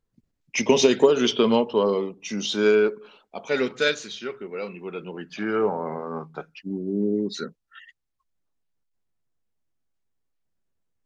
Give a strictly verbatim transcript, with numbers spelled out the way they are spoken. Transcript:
Tu conseilles quoi justement, toi? Tu sais, après l'hôtel, c'est sûr que voilà, au niveau de la nourriture, euh, t'as tout. c'est-